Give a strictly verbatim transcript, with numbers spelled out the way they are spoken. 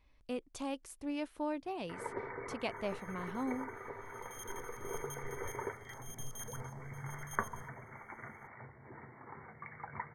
It takes three or four days to get there from my home.